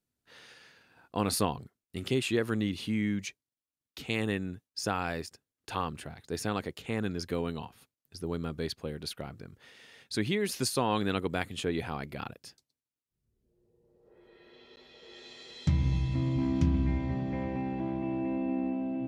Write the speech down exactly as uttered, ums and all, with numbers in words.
on a song, in case you ever need huge cannon-sized tom tracks. They sound like a cannon is going off, is the way my bass player described them. So here's the song, and then I'll go back and show you how I got it.